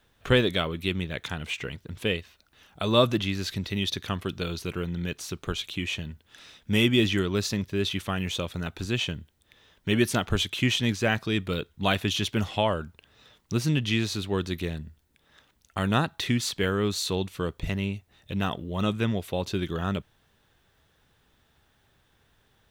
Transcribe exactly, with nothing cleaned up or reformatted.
Pray that God would give me that kind of strength and faith. I love that Jesus continues to comfort those that are in the midst of persecution. Maybe as you are listening to this, you find yourself in that position. Maybe it's not persecution exactly, but life has just been hard. Listen to Jesus' words again. Are not two sparrows sold for a penny, and not one of them will fall to the ground?